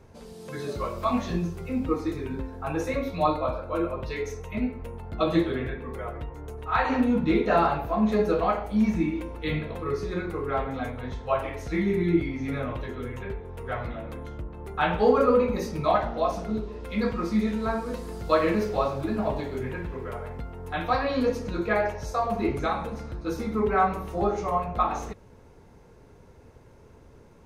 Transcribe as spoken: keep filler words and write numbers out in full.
which is called functions in procedural, and the same small parts are called objects in object-oriented programming. Adding new data and functions are not easy in a procedural programming language, but it's really really easy in an object-oriented programming language. And overloading is not possible in a procedural language, but it is possible in object-oriented programming. And finally, let's look at some of the examples. So C program, Fortran, Pascal.